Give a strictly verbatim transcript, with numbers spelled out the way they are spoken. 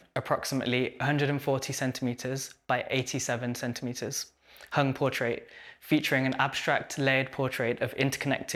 approximately one hundred forty centimeters by eighty-seven centimeters, hung portrait featuring an abstract layered portrait of interconnected